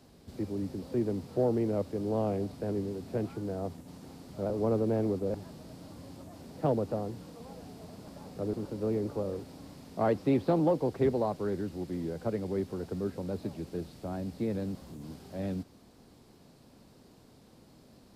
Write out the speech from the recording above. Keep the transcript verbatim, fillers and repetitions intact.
People, you can see them forming up in line, standing at attention now. Uh, one of the men with a helmet on, others in civilian clothes. All right, Steve, some local cable operators will be uh, cutting away for a commercial message at this time. C N N and